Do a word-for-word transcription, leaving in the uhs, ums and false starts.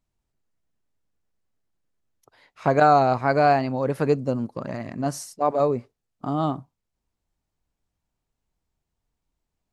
حاجة حاجة يعني مقرفة جدا، يعني ناس صعبة قوي. اه.